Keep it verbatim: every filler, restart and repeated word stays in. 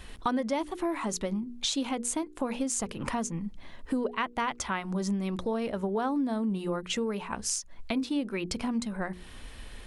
On the death of her husband, she had sent for his second cousin, who at that time was in the employ of a well-known New York jewelry house, and he agreed to come to her.